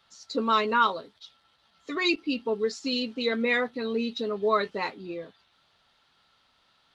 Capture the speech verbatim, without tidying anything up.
to my knowledge. Three people received the American Legion Award that year.